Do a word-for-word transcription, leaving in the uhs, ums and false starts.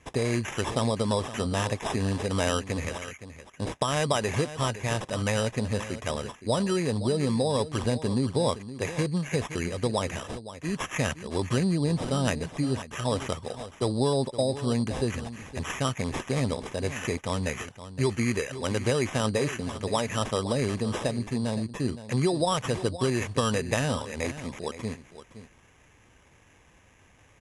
stage for some of the most dramatic scenes in American history. Inspired by the hit podcast American History Tellers, Wondery and William Morrow present a new book, The Hidden History of the White House. Each chapter will bring you inside the fierce power struggle, the world-altering decisions, and shocking scandals that have shaped our nation. You'll be there when the very foundations of the White House are laid in seventeen ninety-two, and you'll watch as the British burn it down in eighteen fourteen.